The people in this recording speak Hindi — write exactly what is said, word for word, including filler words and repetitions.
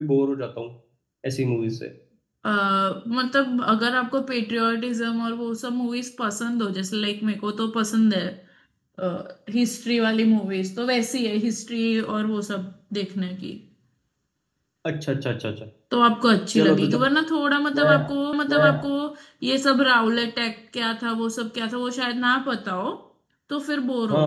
बोर हो जाता हूँ ऐसी मूवीज से। अ, मतलब अगर आपको पेट्रियोटिज्म और वो सब मूवीज पसंद हो, जैसे लाइक मेरे को तो पसंद है हिस्ट्री वाली मूवीज, तो वैसी है हिस्ट्री और वो सब देखने की, अच्छा अच्छा अच्छा अच्छा। तो आपको अच्छी चलो तो लगेगी। जब वरना थोड़ा मतलब मैं आपको मतलब आपको ये सब राउलेट एक्ट क्या था वो सब क्या था वो शायद ना पता हो, तो फिर बोर हाँ